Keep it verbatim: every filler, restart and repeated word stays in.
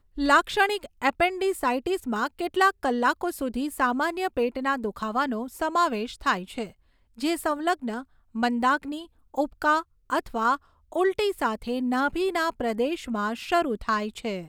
લાક્ષણિક એપેન્ડિસાઈટિસમાં કેટલાક કલાકો સુધી સામાન્ય પેટના દુખાવાનો સમાવેશ થાય છે, જે સંલગ્ન મંદાગ્નિ, ઉબકા અથવા ઉલટી સાથે નાભિના પ્રદેશમાં શરૂ થાય છે.